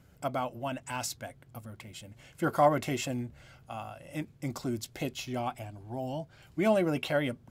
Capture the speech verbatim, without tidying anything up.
about one aspect of rotation. If your call rotation uh, in, includes pitch, yaw, and roll, we only really care,